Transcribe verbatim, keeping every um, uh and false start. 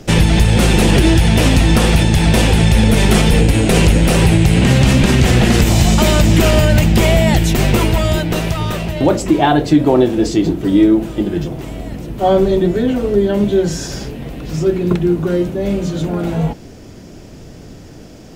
What's the attitude going into this season for you individually? Um, individually, I'm just just looking to do great things. Just want to